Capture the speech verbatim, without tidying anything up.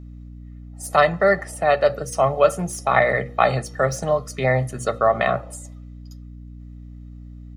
Steinberg said that the song was inspired by his personal experiences of romance.